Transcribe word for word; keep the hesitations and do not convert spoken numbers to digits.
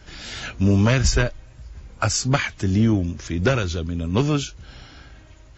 ممارسة أصبحت اليوم في درجة من النضج